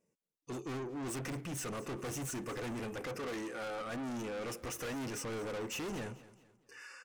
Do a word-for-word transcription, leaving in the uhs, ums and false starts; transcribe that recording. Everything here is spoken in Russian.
закрепиться на той позиции, по крайней мере, на которой они распространили свое вероучение,